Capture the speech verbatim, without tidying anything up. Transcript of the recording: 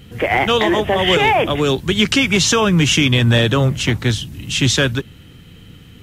No, no, I, I will, I will. But you keep your sewing machine in there, don't you? Because she said that